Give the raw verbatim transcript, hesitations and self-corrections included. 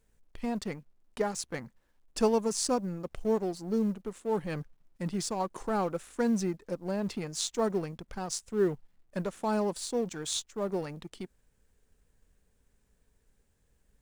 panting, gasping, till of a sudden the portals loomed before him, and he saw a crowd of frenzied Atlanteans struggling to pass through, and a file of soldiers struggling to keep